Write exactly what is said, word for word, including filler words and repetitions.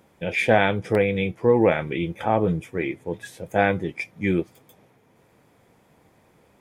a sham training program in carpentry for disadvantaged youth.